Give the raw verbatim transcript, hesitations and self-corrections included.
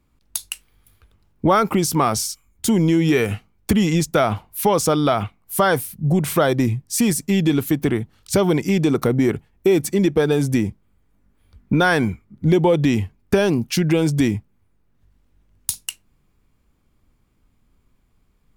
one Christmas, two New Year, three Easter, four Salah, five Good Friday, six Eid al-Fitr, seven Eid al-Kabir, eight Independence Day, nine Labor Day, ten Children's Day.